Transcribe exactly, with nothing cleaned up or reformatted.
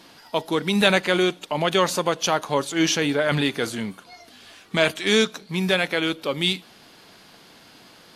akkor mindenekelőtt a magyar szabadságharc őseire emlékezünk. Mert ők mindenekelőtt a mi